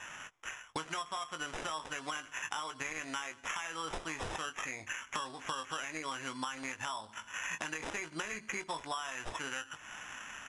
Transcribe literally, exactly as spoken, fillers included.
With no thought for themselves, they went out day and night, tirelessly searching for, for, for anyone who might need help. And they saved many people's lives through their